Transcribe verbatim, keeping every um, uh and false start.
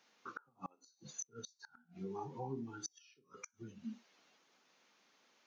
cards the first time you are almost sure to win.